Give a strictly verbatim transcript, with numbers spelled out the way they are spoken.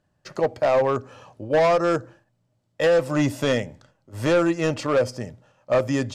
electrical power, water, everything. Very interesting. Uh, the